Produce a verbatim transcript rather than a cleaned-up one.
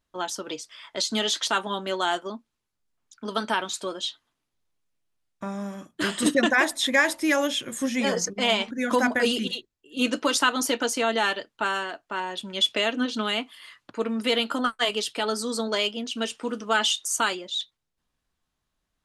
falar sobre isso. As senhoras que estavam ao meu lado levantaram-se todas. Ah, tu sentaste, chegaste e elas fugiam. É, não queriam como, estar perto de ti. E, e depois estavam sempre assim a olhar para, para as minhas pernas, não é? Por me verem com leggings, porque elas usam leggings, mas por debaixo de saias.